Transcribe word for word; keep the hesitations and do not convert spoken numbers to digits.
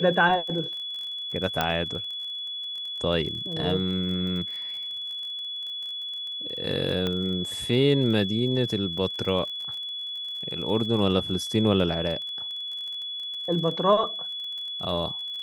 كده تعادل. كده تعادل. طيب أم... أم... فين مدينة البتراء؟ الأردن ولا فلسطين ولا العراق؟ البتراء اه